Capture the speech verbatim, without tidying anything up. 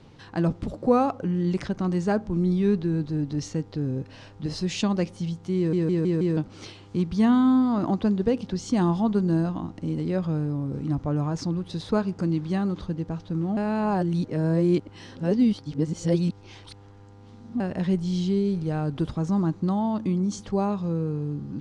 Alors pourquoi les Crétins des Alpes au milieu de, de, de, cette, de ce champ d'activité euh, Eh bien, Antoine Debec est aussi un randonneur. Et d'ailleurs, euh, il en parlera sans doute ce soir. Il connaît bien notre département. Ah, euh, et rédigé il y a deux trois ans maintenant une histoire euh,